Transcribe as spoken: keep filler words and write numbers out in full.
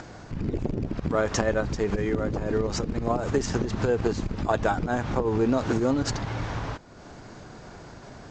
rotator, T V rotator or something like this for this purpose. I don't know, probably not, to be honest.